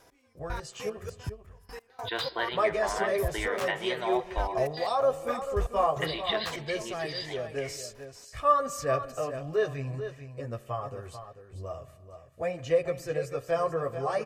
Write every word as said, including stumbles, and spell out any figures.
were his children. Just letting My guest today will certainly give you a lot of food for thought when it comes to this idea, this concept of living in the Father's love. Wayne Jacobson is the founder of Life